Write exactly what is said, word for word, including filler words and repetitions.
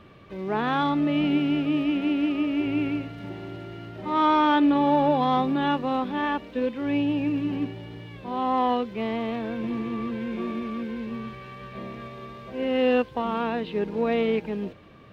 Around me, I know I'll never have to dream again. If I should wake and